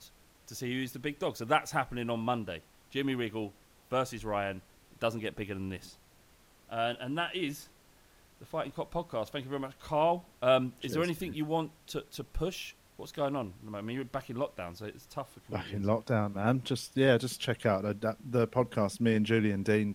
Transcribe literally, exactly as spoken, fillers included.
to see who's the big dog. So that's happening on Monday. Jimmy Wriggle versus Ryan. It doesn't get bigger than this. Uh, and that is the Fighting Cock podcast. Thank you very much, Carl. Um, is there anything you want to, to push? What's going on at the moment? I mean, you're back in lockdown, so it's tough for comedians. Back in lockdown, man. Just yeah, just check out the, the podcast. Me and Julie and Dean